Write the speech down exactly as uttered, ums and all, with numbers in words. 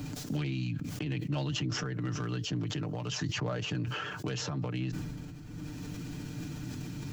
we, in acknowledging freedom of religion, we do not want a situation where somebody is